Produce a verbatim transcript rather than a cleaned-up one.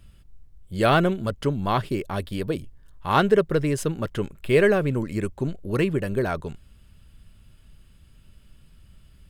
யானம் மற்றும் மாஹே ஆகியவை ஆந்திரப் பிரதேசம் மற்றும் கேரளாவினுள் இருக்கும் உறைவிடங்களாகும்.